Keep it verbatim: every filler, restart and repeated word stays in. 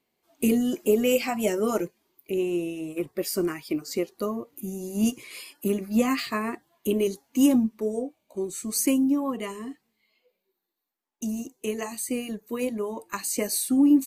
Él, él es aviador, eh, el personaje, ¿no es cierto? Y él viaja en el tiempo con su señora y él hace el vuelo hacia su